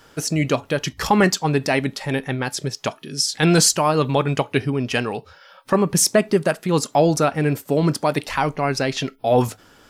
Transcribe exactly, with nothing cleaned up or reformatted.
this new Doctor to comment on the David Tennant and Matt Smith Doctors, and the style of modern Doctor Who in general, from a perspective that feels older and informed by the characterization of